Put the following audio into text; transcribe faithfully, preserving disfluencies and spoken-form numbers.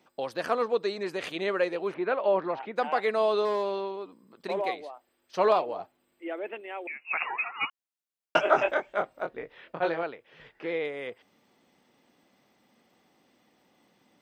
¿Os dejan los botellines de ginebra y de whisky y tal, o os los quitan para que no do... trinquéis? Solo agua. Solo agua. Y a veces ni agua. Vale, vale, vale. Que...